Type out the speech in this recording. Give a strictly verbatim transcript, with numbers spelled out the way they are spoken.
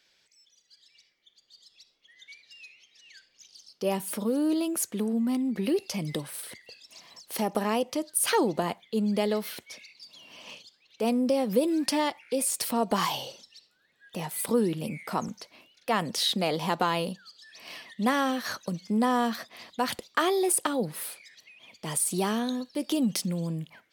Der Frühlingsblumen Blütenduft verbreitet Zauber in der Luft. Denn der Winter ist vorbei, der Frühling kommt ganz schnell herbei. Nach und nach wacht alles auf, das Jahr beginnt nun